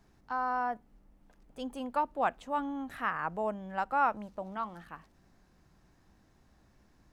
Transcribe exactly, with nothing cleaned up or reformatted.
เอ่อจริงๆก็ปวดช่วงขาบนแล้วก็มีตรงน่องอะค่ะ